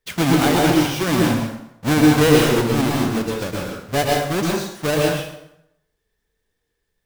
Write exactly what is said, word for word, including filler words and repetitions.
Between ice and spring, your day will be much better. That crisp, fresh